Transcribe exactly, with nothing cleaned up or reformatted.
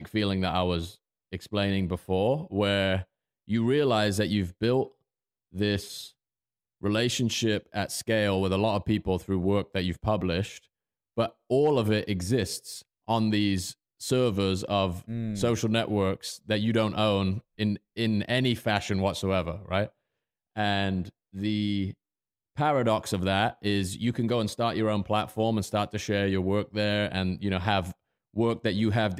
feeling that I was explaining before, where you realize that you've built this relationship at scale with a lot of people through work that you've published, but all of it exists on these servers of mm. social networks that you don't own in, in any fashion whatsoever, right? And the paradox of that is you can go and start your own platform and start to share your work there and, you know, have work that you have